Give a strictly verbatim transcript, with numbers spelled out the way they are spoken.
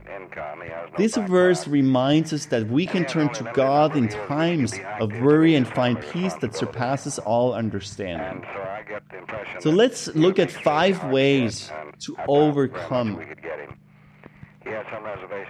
This verse reminds us that we can turn to God in times of worry and find peace that surpasses all understanding. So let's look at five ways to overcome